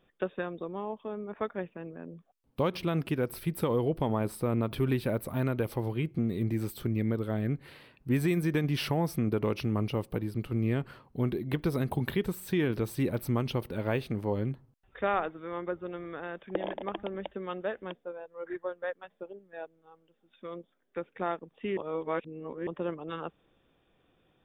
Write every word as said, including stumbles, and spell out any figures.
dass wir im Sommer auch ähm, erfolgreich sein werden. Deutschland geht als Vize-Europameister natürlich als einer der Favoriten in dieses Turnier mit rein. Wie sehen Sie denn die Chancen der deutschen Mannschaft bei diesem Turnier? Und gibt es ein konkretes Ziel, das Sie als Mannschaft erreichen wollen? Klar, also wenn man bei so einem äh, Turnier mitmacht, dann möchte man Weltmeister werden oder wir wollen Weltmeisterin werden. Ähm, das ist für uns das klare Ziel. Äh, unter dem anderen Aspekt